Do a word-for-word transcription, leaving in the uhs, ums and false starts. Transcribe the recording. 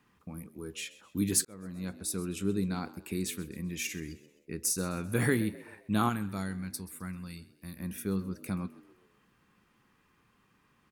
point, which we discover in the episode is really not the case for the industry. It's uh, very non-environmental friendly and, and filled with chemical